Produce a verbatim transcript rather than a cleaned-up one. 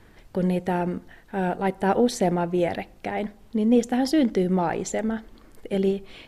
kun niitä laittaa useamman vierekkäin, niin niistähän syntyy maisema. Eli